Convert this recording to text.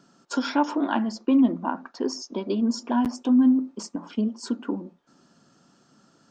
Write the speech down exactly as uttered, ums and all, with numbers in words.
Zur Schaffung eines Binnenmarktes der Dienstleistungen ist noch viel zu tun.